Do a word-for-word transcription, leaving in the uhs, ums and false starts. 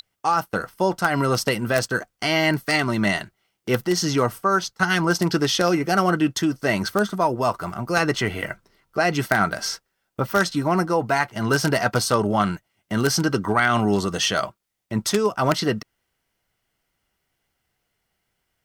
author, full-time real estate investor, and family man. If this is your first time listening to the show, you're going to want to do two things. First of all, welcome. I'm glad that you're here. Glad you found us. But first, you want to go back and listen to episode one and listen to the ground rules of the show. And two, I want you to